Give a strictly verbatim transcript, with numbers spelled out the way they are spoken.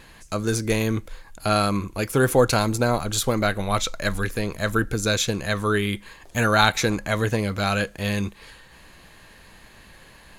of this game um, like three or four times now. I just went back and watched everything, every possession, every interaction, everything about it. And